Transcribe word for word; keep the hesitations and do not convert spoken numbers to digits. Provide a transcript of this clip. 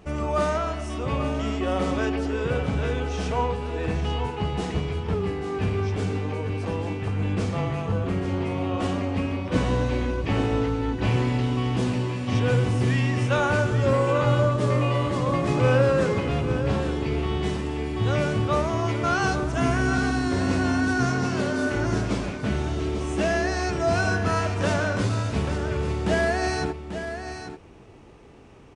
L'oiseau qui arrête de chanter, je n'entends plus ma voix. Je suis un l'aube d'un grand matin. C'est le matin.